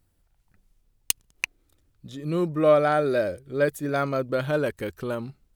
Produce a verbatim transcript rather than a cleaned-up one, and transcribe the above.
Dzinublɔ la le ɣleti la megbe hele keklẽm.